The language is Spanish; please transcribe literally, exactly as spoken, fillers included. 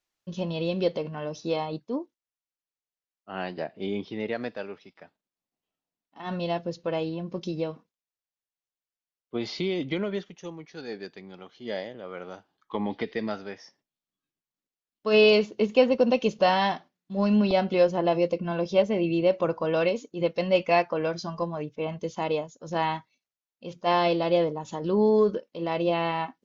Ingeniería en biotecnología. ¿Y tú? Ah, ya. Y ingeniería metalúrgica. Ah, mira, pues por ahí un poquillo. Pues sí, yo no había escuchado mucho de biotecnología, eh, la verdad. ¿Cómo qué temas ves? Pues es que haz de cuenta que está muy, muy amplio. O sea, la biotecnología se divide por colores y depende de cada color son como diferentes áreas. O sea, está el área de la salud, el área